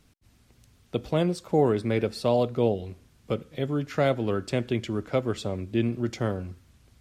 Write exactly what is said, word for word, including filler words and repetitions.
The planet's core is made of solid gold, but every traveler attempting to recover some didn't return.